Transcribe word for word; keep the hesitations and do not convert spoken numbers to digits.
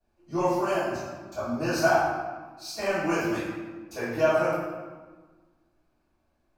your friend to miss out. Stand with me together.